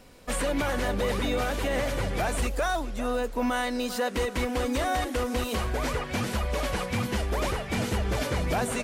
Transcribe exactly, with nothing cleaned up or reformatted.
Sema na baby wake, basi ka ujue kumaanisha baby mwenyewe ndo mimi. Basi